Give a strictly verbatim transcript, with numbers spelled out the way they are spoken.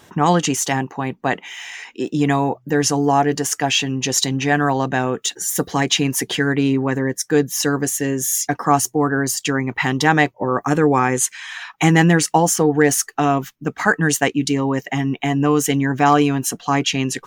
technology standpoint, but, you know, there's a lot of discussion just in general about supply chain security, whether it's goods, services across borders during a pandemic or otherwise. And then there's also risk of the partners that you deal with and, and those in your value and supply chains